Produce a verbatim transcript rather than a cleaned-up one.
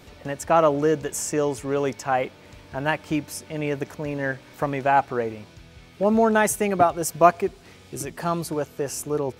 and it's got a lid that seals really tight, and that keeps any of the cleaner from evaporating. One more nice thing about this bucket is it comes with this little